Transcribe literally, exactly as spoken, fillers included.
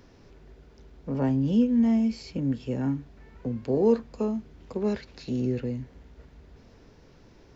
ванильная семья уборка квартиры